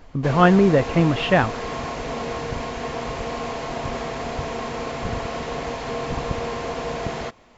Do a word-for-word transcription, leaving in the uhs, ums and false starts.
From behind me there came a shout.